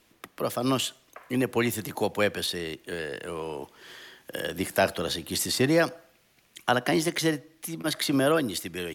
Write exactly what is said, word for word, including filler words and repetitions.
Προφανώς είναι πολύ θετικό που έπεσε ε, ο ε, δικτάκτορας εκεί στη Συρία, αλλά κανείς δεν ξέρει τι μας ξημερώνει στην περιοχή.